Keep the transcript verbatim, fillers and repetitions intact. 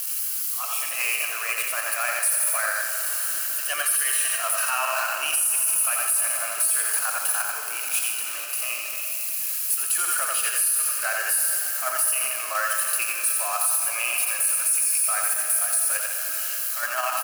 Option A and the range time guidance require a demonstration of how at least sixty-five percent undisturbed habitat will be achieved and maintained. So the two approaches, that is harvesting in large contiguous plots and the maintenance of a sixty-five thirty-five split, are not